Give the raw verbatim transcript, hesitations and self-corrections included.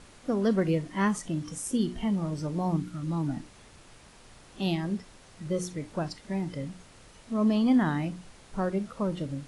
the liberty of asking to see Penrose alone for a moment, and, this request granted, Romayne and I parted cordially.